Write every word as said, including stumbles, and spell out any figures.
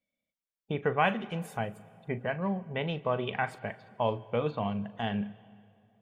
He provided insights to general many-body aspects of boson and